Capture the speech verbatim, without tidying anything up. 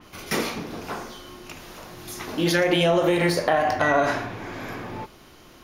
These are the elevators at uh,